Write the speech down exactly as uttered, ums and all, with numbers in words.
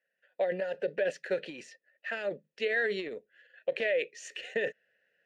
are not the best cookies. How dare you? Okay,